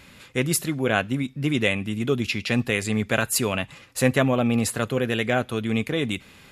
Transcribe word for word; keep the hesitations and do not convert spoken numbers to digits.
e distribuirà div- dividendi di dodici centesimi per azione. Sentiamo l'amministratore delegato di Unicredit.